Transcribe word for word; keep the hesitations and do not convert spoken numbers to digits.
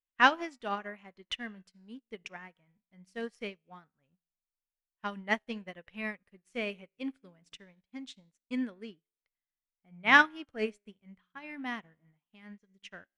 how his daughter had determined to meet the dragon and so save Wantley, how nothing that a parent could say had influenced her intentions in the least, and now he placed the entire matter in the hands of the church.